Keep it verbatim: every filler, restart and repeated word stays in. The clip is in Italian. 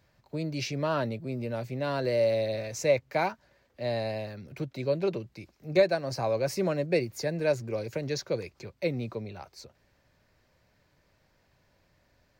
quindici mani, quindi una finale secca, eh, tutti contro tutti, Gaetano Savoca, Simone Berizzi, Andrea Sgroi, Francesco Vecchio e Nico Milazzo.